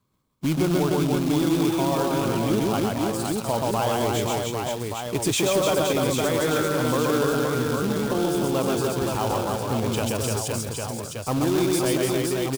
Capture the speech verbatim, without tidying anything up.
We've been working really hard on a new podcast called Violation. It's a show about a famous writer, murderer, and the levels of power in the justice system. I'm really excited